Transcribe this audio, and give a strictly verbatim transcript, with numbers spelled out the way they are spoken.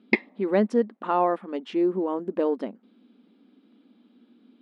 He rented power from a Jew who owned the building.